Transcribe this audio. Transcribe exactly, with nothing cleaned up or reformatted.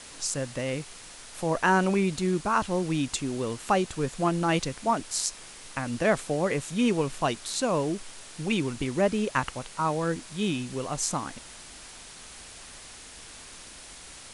said they, "for an we do battle, we two will fight with one knight at once, and therefore if ye will fight so, we will be ready at what hour ye will assign."